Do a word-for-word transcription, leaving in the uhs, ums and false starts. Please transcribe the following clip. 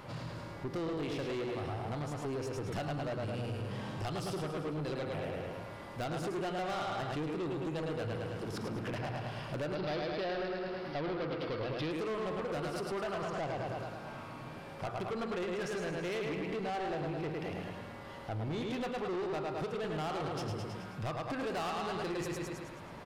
కుతో ఈశ్వరేయమ్మ నమస్తే ధనమని ధనస్సు పట్టుకుని నిలబడ్డాడు. ధనస్సుకు దండమా ఆ చేతిలో ఉంది కనుక దండ తెలుసుకుంది. ఇక్కడ అదంతా బయట ఎవడు పట్టించుకోడు. ఆ చేతిలో ఉన్నప్పుడు ధనస్సు కూడా నమస్కారం. పట్టుకున్నప్పుడు ఏం చేస్తుందంటే ఇంటి నారు ఇలా మీటెట్టాయి. ఆ మీటినప్పుడు ఒక అద్భుతమైన నాదం వచ్చింది. భక్తుడి మీద ఆనందం తెలియజేసి